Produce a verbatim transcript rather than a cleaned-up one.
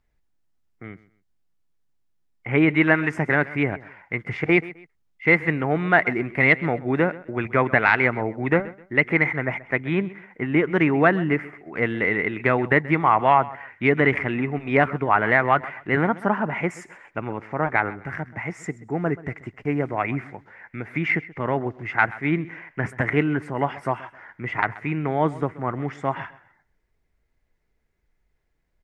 مم. هي دي اللي انا لسه هكلمك فيها. انت شايف شايف ان هما الامكانيات موجوده والجوده العاليه موجوده، لكن احنا محتاجين اللي يقدر يولف ال- ال- الجودات دي مع بعض، يقدر يخليهم ياخدوا على لعب بعض. لان انا بصراحه بحس لما بتفرج على المنتخب بحس الجمل التكتيكيه ضعيفه، مفيش الترابط، مش عارفين نستغل صلاح صح، مش عارفين نوظف مرموش صح.